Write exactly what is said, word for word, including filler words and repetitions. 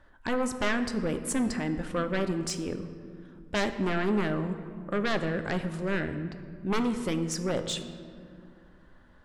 I was bound to wait some time before writing to you, but now I know, or rather I have learned, many things which,